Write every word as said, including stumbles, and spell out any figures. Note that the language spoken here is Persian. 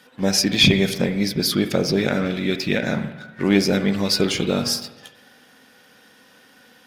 مسیری شگفت‌انگیز به سوی فضای عملیاتی امن روی زمین حاصل شده است.